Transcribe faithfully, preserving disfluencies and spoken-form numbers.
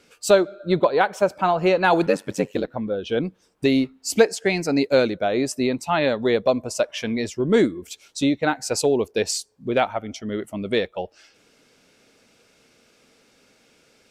So you've got the access panel here. Now with this particular conversion, the split screens and the early bays, the entire rear bumper section is removed. So you can access all of this without having to remove it from the vehicle.